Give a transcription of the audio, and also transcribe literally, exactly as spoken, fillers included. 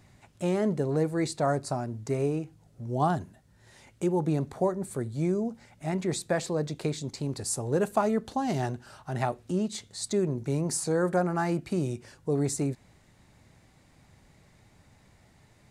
and delivery starts on day one. It will be important for you and your special education team to solidify your plan on how each student being served on an I E P will receive